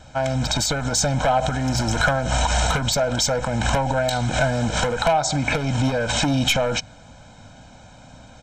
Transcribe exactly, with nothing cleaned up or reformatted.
to serve the same properties as the current curbside recycling program, and for the cost to be paid via a fee charged